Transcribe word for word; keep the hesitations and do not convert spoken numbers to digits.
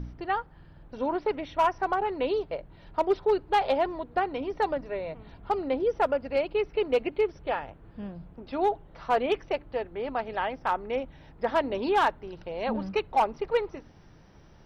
इतना जोरों से विश्वास हमारा नहीं है, हम उसको इतना अहम मुद्दा नहीं समझ रहे हैं। हम नहीं समझ रहे हैं कि इसके नेगेटिव्स क्या है, जो हर एक सेक्टर में महिलाएं सामने जहां नहीं आती हैं उसके कॉन्सिक्वेंसेस